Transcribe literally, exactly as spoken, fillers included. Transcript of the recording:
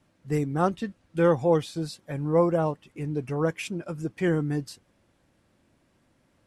They mounted their horses and rode out in the direction of the pyramids.